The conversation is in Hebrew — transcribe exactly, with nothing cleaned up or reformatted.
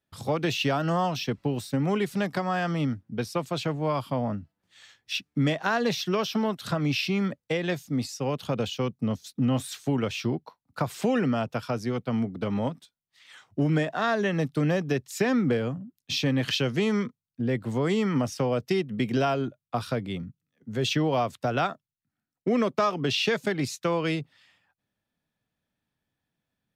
חודש ינואר שפורסמו לפני כמה ימים, בסוף השבוע האחרון. מעל ל-שלוש מאות וחמישים אלף משרות חדשות נוספו לשוק, כפול מהתחזיות המוקדמות, ומעל לנתוני דצמבר שנחשבים לגבוהים מסורתית בגלל החגים. ושיעור האבטלה, הוא נותר בשפל היסטורי